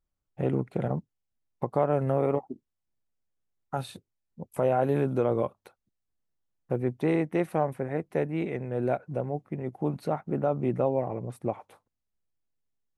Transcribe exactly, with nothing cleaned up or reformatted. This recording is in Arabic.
حلو الكلام. فقرر ان هو يروح عش... فيعلي لي الدرجات. فتبتدي تفهم في الحتة دي ان لا، ده ممكن يكون صاحبي ده بيدور على مصلحته.